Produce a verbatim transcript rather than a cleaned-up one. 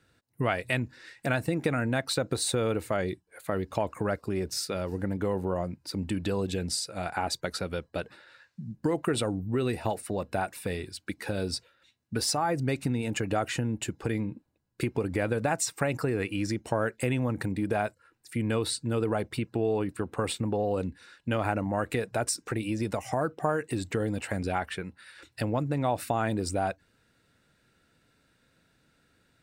Right. And and I think in our next episode, if I if I recall correctly, it's uh, we're going to go over on some due diligence uh, aspects of it. But brokers are really helpful at that phase because besides making the introduction to putting people together, that's frankly the easy part. Anyone can do that. If you know know the right people, if you're personable and know how to market, that's pretty easy. The hard part is during the transaction. And one thing I'll find is that